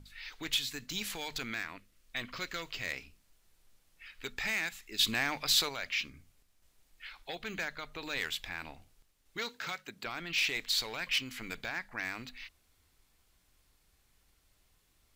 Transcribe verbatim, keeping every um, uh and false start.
which is the default amount, and click OK. The path is now a selection. Open back up the Layers panel. We'll cut the diamond-shaped selection from the background